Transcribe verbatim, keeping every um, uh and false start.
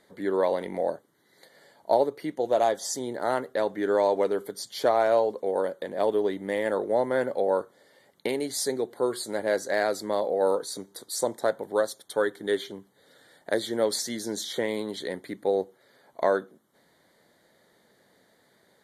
albuterol anymore. All the people that I've seen on albuterol, whether if it's a child or an elderly man or woman or any single person that has asthma or some some type of respiratory condition, as you know, seasons change and people are